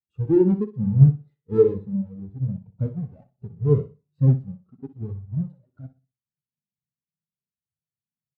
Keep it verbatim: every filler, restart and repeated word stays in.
初動の時に、えー、その要するに国会議員であっても、被災地に行くべきではないんじゃないか。